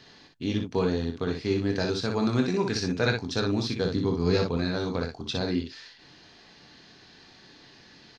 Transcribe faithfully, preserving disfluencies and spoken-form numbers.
ir por el, por el heavy metal. O sea, cuando me tengo que sentar a escuchar música, tipo que voy a poner algo para escuchar y